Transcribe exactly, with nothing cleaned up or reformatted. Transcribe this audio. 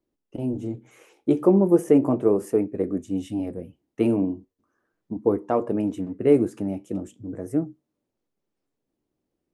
Entendi. E como você encontrou o seu emprego de engenheiro aí? Tem um um portal também de empregos que nem aqui no no Brasil?